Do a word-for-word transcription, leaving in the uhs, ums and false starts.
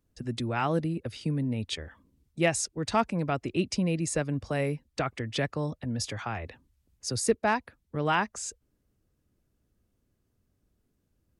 to the duality of human nature. Yes, we're talking about the eighteen eighty-seven play, Doctor Jekyll and Mister Hyde. So sit back, relax,